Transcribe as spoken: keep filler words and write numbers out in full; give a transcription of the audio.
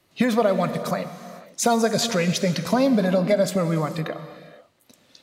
Here's what I want to claim. Sounds like a strange thing to claim, but it'll get us where we want to go.